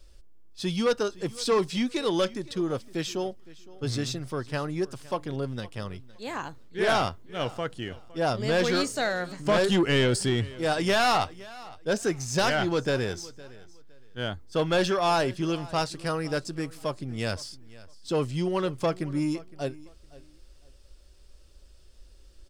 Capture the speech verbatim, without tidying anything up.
So you have to. If, so if you get elected to an official position for a county, you have to fucking live in that county. Yeah. Yeah. yeah. No, fuck you. Yeah. Live measure, where you serve. Fuck me- you, A O C. Yeah. Yeah. That's exactly yeah. what that is. Yeah. So measure I. If you live in Placer County, that's a big fucking yes. So if you want to fucking be a